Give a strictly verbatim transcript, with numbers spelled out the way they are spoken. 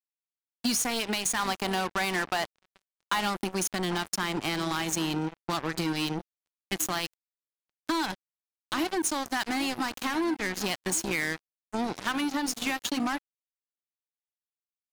you say it may sound like a no-brainer, but I don't think we spend enough time analyzing what we're doing. It's like, huh, I haven't sold that many of my calendars yet this year. How many times did you actually market?